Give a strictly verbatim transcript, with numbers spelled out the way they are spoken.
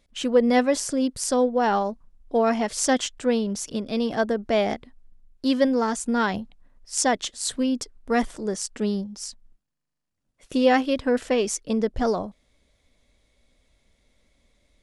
She would never sleep so well or have such dreams in any other bed. Even last night, such sweet, breathless dreams. Thea hid her face in the pillow.